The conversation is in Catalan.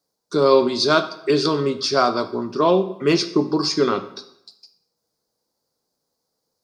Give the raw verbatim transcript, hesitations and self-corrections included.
Que el visat és el mitjà de control més proporcionat.